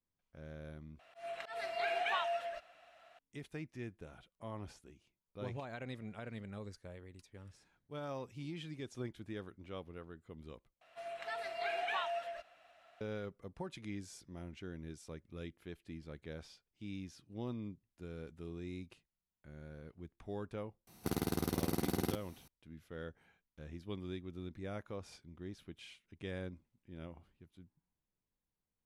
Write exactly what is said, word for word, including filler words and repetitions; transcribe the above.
Um, if they did that, honestly, like, well, why? I don't even I don't even know this guy really, to be honest. Well, he usually gets linked with the Everton job whenever it comes up. Uh, a Portuguese manager in his like late fifties, I guess. He's won the the league uh, with Porto. A lot of people don't, to be fair. Uh, he's won the league with Olympiacos in Greece, which again, you know, you have to